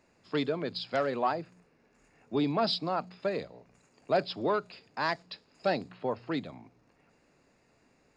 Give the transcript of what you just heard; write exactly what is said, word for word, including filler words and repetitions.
freedom, its very life. We must not fail. Let's work, act, think for freedom.